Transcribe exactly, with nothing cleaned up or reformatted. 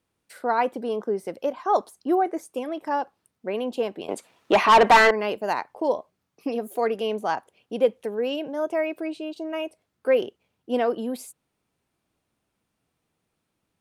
Try to be inclusive. It helps. You are the Stanley Cup reigning champions. You had a banner night for that. Cool. You have forty games left. You did three military appreciation nights. Great. You know, you